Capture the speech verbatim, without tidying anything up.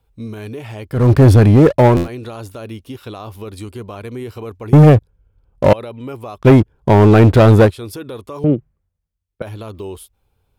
میں نے ہیکروں کے ذریعے آن لائن رازداری کی خلاف ورزیوں کے بارے میں یہ خبر پڑھی ہے اور اب میں واقعی آن لائن ٹرانزیکشن سے ڈرتا ہوں۔ (پہلا دوست)